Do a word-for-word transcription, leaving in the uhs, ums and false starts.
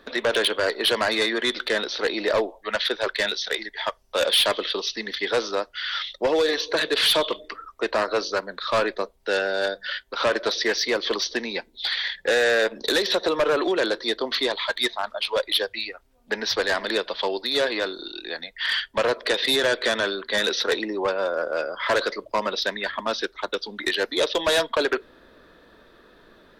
إبادة جماعية يريد الكيان الإسرائيلي أو ينفذها الكيان الإسرائيلي بحق الشعب الفلسطيني في غزة، وهو يستهدف شطب قطاع غزة من خارطة الخارطة السياسية الفلسطينية. ليست المرة الأولى التي يتم فيها الحديث عن أجواء إيجابية بالنسبة لعملية تفاوضية. هي يعني مرات كثيرة كان الكيان الإسرائيلي وحركة المقاومة الإسلامية حماس يتحدثون بإيجابية، ثم ينقلب